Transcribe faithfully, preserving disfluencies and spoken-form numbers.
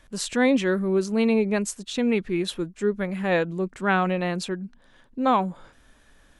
The stranger, who was leaning against the chimney-piece with drooping head, looked round and answered, "No."